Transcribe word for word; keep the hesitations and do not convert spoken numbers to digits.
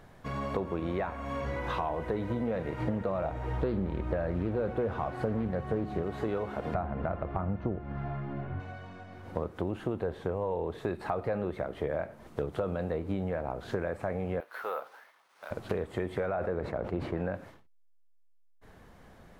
都不一样。好的音乐你听多了，对你的一个对好声音的追求是有很大很大的帮助。我读书的时候是朝天路小学，有专门的音乐老师来上音乐课，呃，所以学学了这个小提琴呢。